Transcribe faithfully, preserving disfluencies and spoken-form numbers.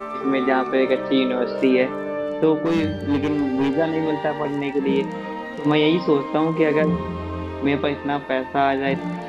में जहाँ पे एक अच्छी यूनिवर्सिटी है, तो कोई लेकिन वीज़ा नहीं मिलता पढ़ने के लिए। तो मैं यही सोचता हूँ कि अगर मेरे पास इतना पैसा आ जाए